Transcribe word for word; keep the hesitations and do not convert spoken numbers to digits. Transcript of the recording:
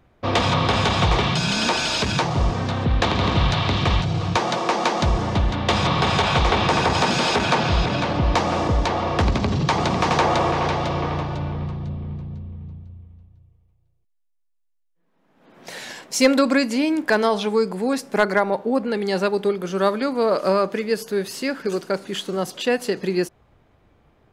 Всем добрый день, канал «Живой гвоздь», программа «Одна». Меня зовут Ольга Журавлева. Приветствую всех. И вот как пишут у нас в чате, приветствую.